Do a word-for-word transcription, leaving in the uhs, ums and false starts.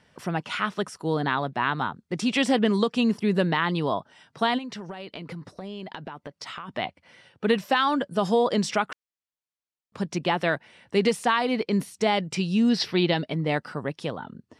from a Catholic school in Alabama. The teachers had been looking through the manual, planning to write and complain about the topic, but had found the whole instruction put together. They decided instead to use freedom in their curriculum.